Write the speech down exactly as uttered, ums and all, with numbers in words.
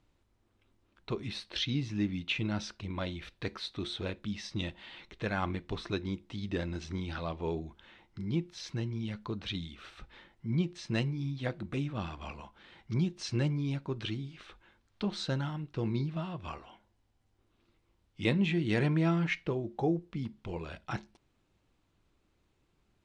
To i střízliví činasky mají v textu své písně, která mi poslední týden zní hlavou. Nic není jako dřív, nic není, jak bejvávalo, nic není jako dřív, to se nám to mívávalo. Jenže Jeremiáš tou koupí pole a